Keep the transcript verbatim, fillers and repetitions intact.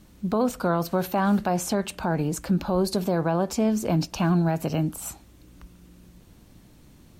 Both girls were found by search parties composed of their relatives and town residents.